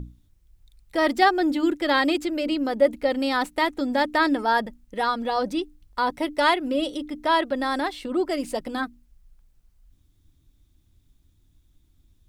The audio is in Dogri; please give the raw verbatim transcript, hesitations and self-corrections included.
कर्जा मंजूर कराने च मेरी मदद करने आस्तै तुं'दा धन्नवाद, रामाराओ जी। आखरकार में इक घर बनाना शुरू करी सकनां।